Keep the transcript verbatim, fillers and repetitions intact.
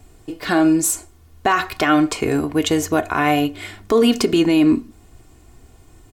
it comes back down to, which is what I believe to be the